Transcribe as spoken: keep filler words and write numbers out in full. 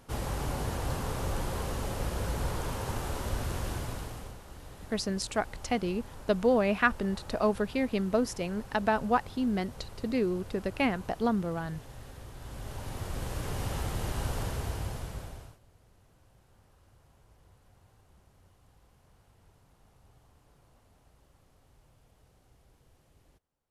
Person struck Teddy, the boy happened to overhear him boasting about what he meant to do to the camp at Lumber Run.